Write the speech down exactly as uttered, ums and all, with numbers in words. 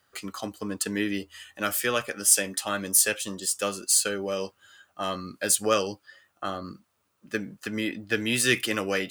can complement a movie. And I feel like at the same time, Inception just does it so well um, as well. Um, the the mu- the music in a way